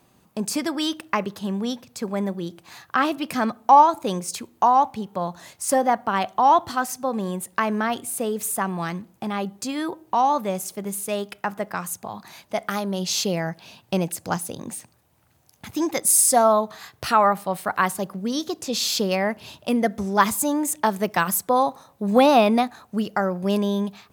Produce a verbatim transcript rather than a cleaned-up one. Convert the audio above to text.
And to the weak, I became weak to win the weak. I have become all things to all people, so that by all possible means I might save someone. And I do all this for the sake of the gospel, that I may share in its blessings. I think that's so powerful for us. Like, we get to share in the blessings of the gospel when we are winning